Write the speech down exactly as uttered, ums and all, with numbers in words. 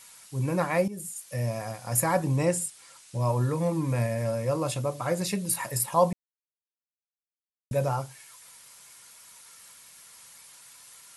وان انا عايز آه، اساعد الناس، واقول لهم آه، يلا يا شباب، عايز اشد صح- اصحابي جدعه.